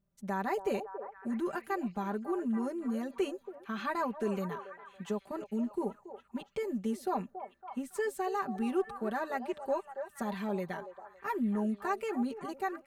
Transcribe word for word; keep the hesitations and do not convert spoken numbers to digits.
ᱫᱟᱨᱟᱭᱛᱮ ᱩᱫᱩᱜ ᱟᱠᱟᱱ ᱵᱟᱨᱜᱩᱱ ᱢᱟᱹᱱ ᱧᱮᱞᱛᱮᱧ ᱦᱟᱦᱟᱲᱟ ᱩᱛᱟᱹᱨ ᱞᱮᱱᱟ ᱡᱚᱠᱷᱚᱱ ᱩᱱᱠᱩ ᱢᱤᱫᱴᱟᱝ ᱫᱤᱥᱚᱢ ᱦᱤᱸᱥᱟᱹ ᱥᱟᱞᱟᱜ ᱵᱤᱨᱩᱫ ᱠᱚᱨᱟᱣ ᱞᱟᱹᱜᱤᱫ ᱠᱚ ᱥᱟᱨᱦᱟᱣ ᱞᱮᱫᱟ ᱟᱨ ᱱᱚᱝᱠᱟᱜᱮ ᱢᱤᱫ ᱞᱮᱠᱟᱱ